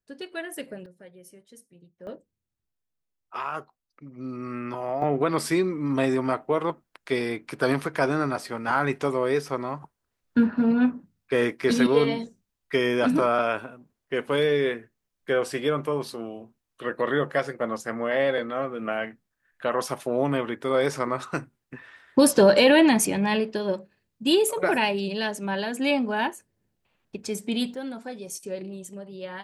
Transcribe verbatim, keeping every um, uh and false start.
¿Tú te acuerdas de cuando falleció Chespirito? Ah, no, bueno, sí, medio me acuerdo que, que también fue cadena nacional y todo eso, ¿no? Ujú. Que, que Y según, eh, que ujú. hasta, que fue, que lo siguieron todo su recorrido que hacen cuando se mueren, ¿no? De la carroza fúnebre y todo eso, ¿no? Justo, héroe nacional y todo. Dicen por Ahora, ahí las malas lenguas que Chespirito no falleció el mismo día